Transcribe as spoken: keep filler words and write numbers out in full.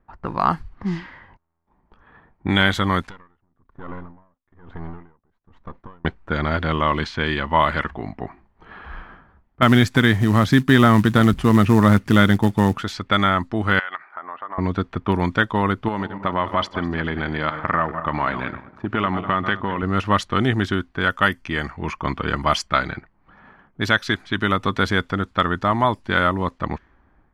tapahtuvaa. Hmm. Näin sanoi terrorismin tutkija Leena Malkki Helsingin yliopistosta. Toimittajana edellä oli Seija Vaaherkumpu. Pääministeri Juha Sipilä on pitänyt Suomen suurlähettiläiden kokouksessa tänään puheen. Hän on sanonut, että Turun teko oli tuomittava, vastenmielinen ja raukkamainen. Sipilän mukaan teko oli myös vastoin ihmisyyttä ja kaikkien uskontojen vastainen. Lisäksi Sipilä totesi, että nyt tarvitaan malttia ja luottamusta.